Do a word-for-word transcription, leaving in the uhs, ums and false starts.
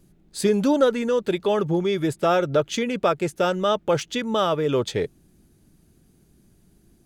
સિંધુ નદીનો ત્રિકોણભૂમિ વિસ્તાર દક્ષિણી પાકિસ્તાનમાં પશ્ચિમમાં આવેલો છે.